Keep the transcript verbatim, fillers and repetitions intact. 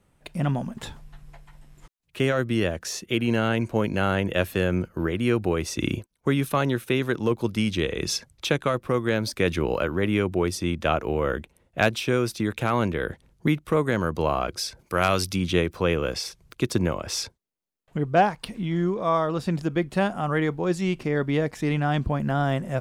In a moment. K R B X eighty-nine point nine F M Radio Boise, where you find your favorite local D Js. Check our program schedule at radio boise dot org. Add shows to your calendar. Read programmer blogs. Browse D J playlists. Get to know us. We're back. You are listening to The Big Tent on Radio Boise, K R B X eighty-nine point nine F